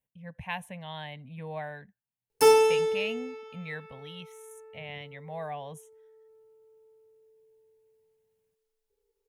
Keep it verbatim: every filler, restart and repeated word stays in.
you're passing on your thinking and your beliefs and your morals